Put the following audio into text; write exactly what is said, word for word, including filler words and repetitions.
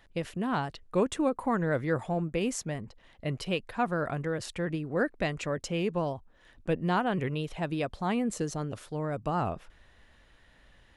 If not, go to a corner of your home basement and take cover under a sturdy workbench or table, but not underneath heavy appliances on the floor above.